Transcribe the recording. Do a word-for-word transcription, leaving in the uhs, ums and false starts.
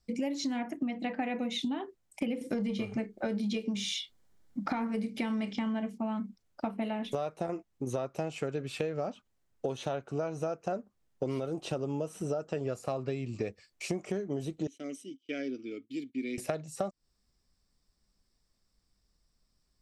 için artık metrekare başına telif ödeyecekler, ödeyecekmiş kahve dükkan mekanları falan, kafeler. Zaten zaten şöyle bir şey var. O şarkılar zaten onların çalınması zaten yasal değildi. Çünkü müzik lisansı ikiye ayrılıyor. Bir bireysel lisans,